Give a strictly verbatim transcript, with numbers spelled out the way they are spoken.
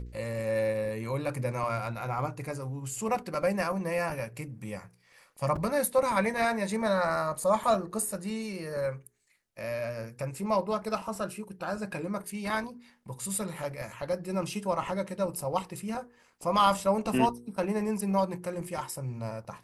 آه، يقول لك ده انا انا أنا عملت كذا، والصوره بتبقى باينه قوي ان هي كذب يعني. فربنا يسترها علينا يعني يا جيم. انا بصراحه القصه دي آه، آه، كان في موضوع كده حصل فيه كنت عايز اكلمك فيه يعني، بخصوص الحاج- الحاجات دي. انا مشيت ورا حاجه كده واتسوحت فيها، فما اعرفش لو انت مم. فاضي خلينا ننزل نقعد نتكلم فيها احسن آه، تحت.